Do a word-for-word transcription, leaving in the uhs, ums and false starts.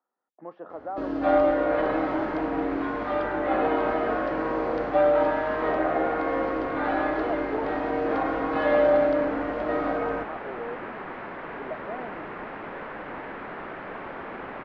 כמו שחזרנו